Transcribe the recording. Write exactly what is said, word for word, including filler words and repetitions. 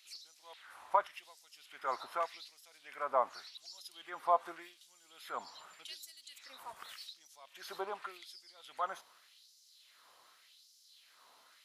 Pentru a face ceva cu acest spital, că se află într-o stare degradantă. Nu o să vedem faptele, nu le lăsăm. Ce înțelegeți prin fapte? Prin fapte să vedem că se birează bani.